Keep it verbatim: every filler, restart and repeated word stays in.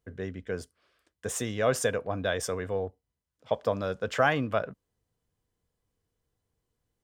would be because the C E O said it one day, so we've all hopped on the, the train. But